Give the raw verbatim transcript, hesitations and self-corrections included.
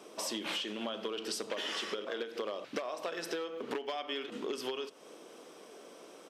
masiv și nu mai dorește să participe electorat. Da, asta este probabil, îți vor